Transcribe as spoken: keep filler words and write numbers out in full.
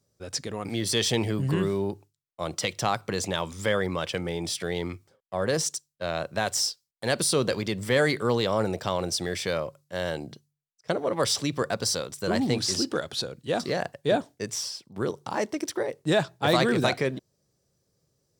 That's a good one. Musician who mm-hmm. grew on TikTok, but is now very much a mainstream artist. Uh, that's an episode that we did very early on in the Colin and Samir show. And it's kind of one of our sleeper episodes that Ooh, I think sleeper is... sleeper episode. Yeah. Yeah. Yeah. It's real. I think it's great. Yeah, if I agree I, with if that. I could